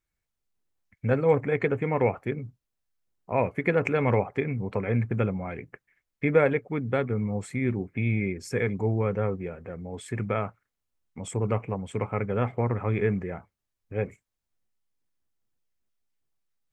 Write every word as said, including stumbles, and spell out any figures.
ده اللي هو هتلاقي كده في مروحتين. اه، في كده هتلاقي مروحتين وطالعين كده للمعالج. في بقى ليكويد بقى بالمواسير، وفي سائل جوه ده ده, ده مواسير بقى، ماسوره داخله ماسوره خارجه، ده حوار هاي اند يعني، غالي.